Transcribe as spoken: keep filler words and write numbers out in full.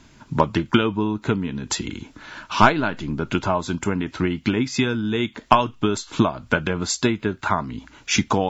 but the global community, highlighting the two thousand twenty-three Glacier Lake outburst flood that devastated Thami. She called